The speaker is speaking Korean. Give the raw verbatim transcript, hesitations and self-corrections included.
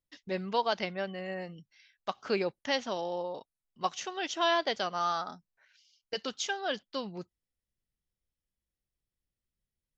멤버가 되면은 막 그 옆에서 막 춤을 춰야 되잖아. 근데 또 춤을 또 못,